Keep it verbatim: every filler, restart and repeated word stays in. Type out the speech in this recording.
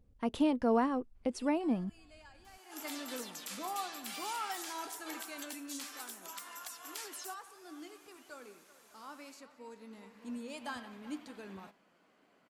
I can't go out. It's raining.